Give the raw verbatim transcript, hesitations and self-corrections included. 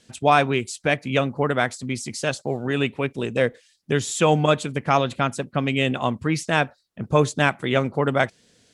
That's why we expect young quarterbacks to be successful really quickly. There, there's so much of the college concept coming in on pre-snap and post-snap for young quarterbacks.